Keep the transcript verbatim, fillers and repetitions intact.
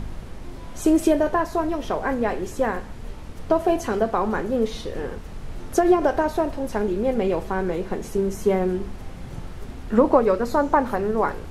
新鲜的大蒜用手按压一下，都非常的饱满硬实。这样的大蒜通常里面没有发霉，很新鲜。如果有的蒜瓣很软，